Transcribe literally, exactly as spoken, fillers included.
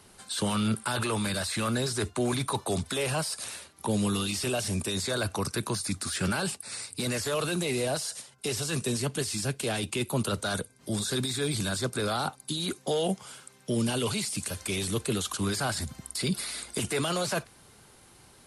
Son aglomeraciones de público complejas, como lo dice la sentencia de la Corte Constitucional. Y en ese orden de ideas, esa sentencia precisa que hay que contratar un servicio de vigilancia privada y o una logística, que es lo que los clubes hacen, ¿sí? El tema no es